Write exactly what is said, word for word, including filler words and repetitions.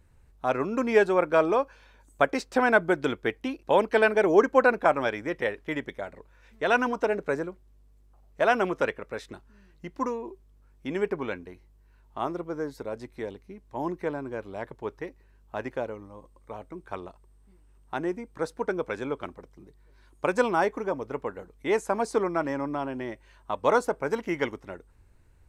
ఆ రెండు నియోజకవర్గాల్లో పటిష్టమైన అభ్యర్థులు పెట్టి పవన్ కళ్యాణ్ గారు ఓడిపోవడానికి కారణం వారు ఇదే టీడీపీ క్యాడర్. ఎలా నమ్ముతారండి ప్రజలు? ఎలా నమ్ముతారు? ఇక్కడ ప్రశ్న. ఇప్పుడు ఇన్విటబుల్ అండి, ఆంధ్రప్రదేశ్ రాజకీయాలకి పవన్ కళ్యాణ్ గారు లేకపోతే అధికారంలో రావటం కల్లా అనేది ప్రస్ఫుటంగా ప్రజల్లో కనపడుతుంది. ప్రజల నాయకుడిగా ముద్రపడ్డాడు. ఏ సమస్యలు ఉన్నా నేనున్నాననే ఆ భరోసా ప్రజలకు ఇవ్వగలుగుతున్నాడు.